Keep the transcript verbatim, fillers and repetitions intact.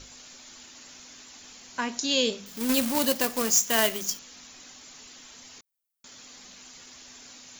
Окей, не буду такое ставить.